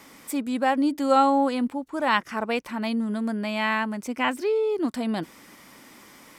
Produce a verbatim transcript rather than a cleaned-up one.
फान्सि बिबारनि दोआव एम्फौफोरा खारबाय थानाय नुनो मोननाया मोनसे गाज्रि नुथायमोन।